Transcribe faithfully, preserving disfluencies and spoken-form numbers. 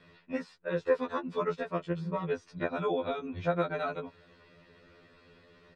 Ist äh, Stefan Hanf oder Stefan, schön, dass du da bist. Ja, hallo, ähm, ich habe ja keine Ahnung.